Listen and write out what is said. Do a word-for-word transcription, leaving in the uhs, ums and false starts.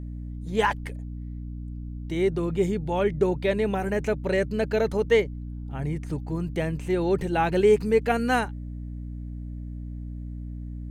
याक. ते दोघेही बॉल डोक्याने मारण्याचा प्रयत्न करत होते आणि चुकून त्यांचे ओठ लागले एकमेकांना.